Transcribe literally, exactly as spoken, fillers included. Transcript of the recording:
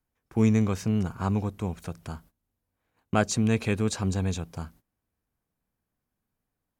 보이는 것은 아무것도 없었다. 마침내 개도 잠잠해졌다.